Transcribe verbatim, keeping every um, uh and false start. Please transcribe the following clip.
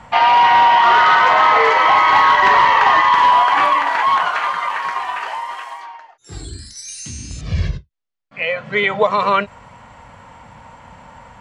Everyone